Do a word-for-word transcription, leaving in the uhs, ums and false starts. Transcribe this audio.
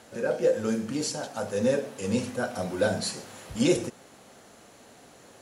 La terapia lo empieza a tener en esta ambulancia. Y este